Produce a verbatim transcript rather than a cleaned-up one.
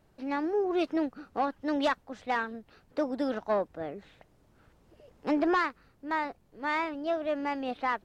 Namurit nung ot nung yakus lang tugdur kopels. And ma ma ma nyure ma mesap